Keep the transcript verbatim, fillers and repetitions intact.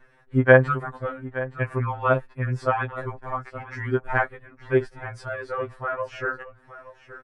He bent over Clem, and from the left inside coat pocket he drew the packet and placed it inside his own flannel shirt.